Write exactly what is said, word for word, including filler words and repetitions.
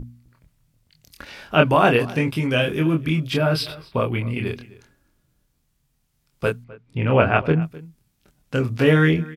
I bought it thinking that it would be just what we needed. But you know what happened? The very